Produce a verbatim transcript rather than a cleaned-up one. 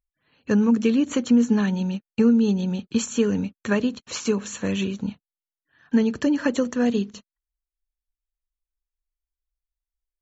И он мог делиться этими знаниями и умениями и силами, творить все в своей жизни. Но никто не хотел творить.